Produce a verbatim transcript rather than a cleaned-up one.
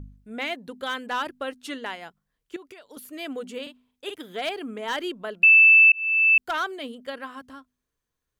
मैं दुकानदार पर चिल्लाया क्योंकि उसने मुझे एक गैर मेयारी बल्ब काम नहीं कर रहा था।